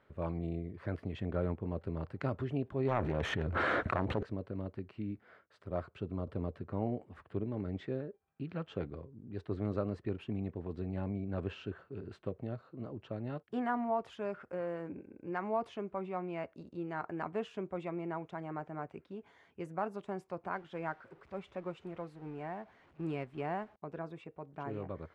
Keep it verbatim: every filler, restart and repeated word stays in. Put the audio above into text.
wami chętnie sięgają po matematykę, a później pojawia się kompleks matematyki, strach przed matematyką, w którym momencie i dlaczego? Jest to związane z pierwszymi niepowodzeniami na wyższych stopniach nauczania? I na młodszych, na młodszym poziomie i, i na, na wyższym poziomie nauczania matematyki jest bardzo często tak, że jak ktoś czegoś nie rozumie, nie wie, od razu się poddaje.